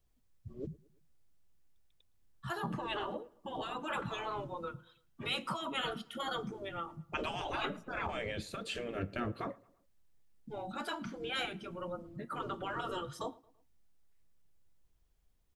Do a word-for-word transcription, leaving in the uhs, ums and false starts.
화장품이라고? 그럼 얼굴에 바르는 거는 메이크업이랑 기초 화장품이랑 아, 너가 화장품이라고 얘기했어? 질문할 때 아까? 뭐 화장품이야? 이렇게 물어봤는데 그럼 너 뭘로 들었어?